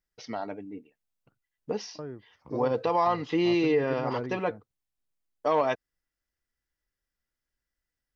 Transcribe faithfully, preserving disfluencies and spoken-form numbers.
معنا بالليل يعني. بس. طيب خلاص وطبعا في، ماشي، عاطل الجبنة آه، هكتب القريش لك. يعني. اه